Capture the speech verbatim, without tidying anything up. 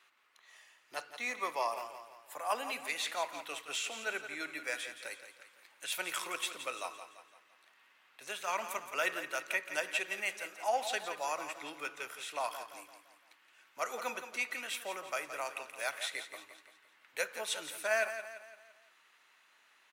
Natuurbewaring, veral in die Weskaap met ons besondere biodiversiteit, is van die grootste belang. Dit is daarom verblydend dat Cape Nature nie net in al sy bewaringsdoelwitte geslaag het nie, maar ook 'n betekenisvolle bydra tot werkskepping, dikwels in ver